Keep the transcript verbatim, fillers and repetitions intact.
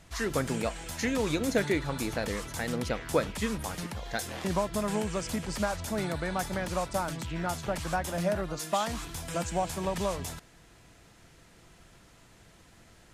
至关重要，只有赢下这场比赛的人才能向冠军发起挑战。Both know the rules. Let's keep this match clean. Obey my commands at all times. Do not strike the back of the head or the spine. Let's watch the low blows.